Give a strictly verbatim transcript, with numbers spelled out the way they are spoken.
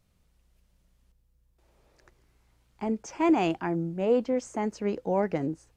Antennae are major sensory organs